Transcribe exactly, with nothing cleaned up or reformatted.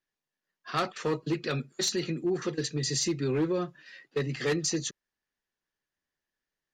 Hartford liegt am östlichen Ufer des Mississippi River, der die Grenze zu